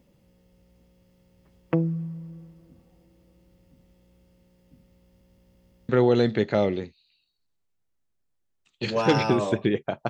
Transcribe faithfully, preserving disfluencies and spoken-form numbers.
Siempre vuela impecable. Yo creo que Wow. sería.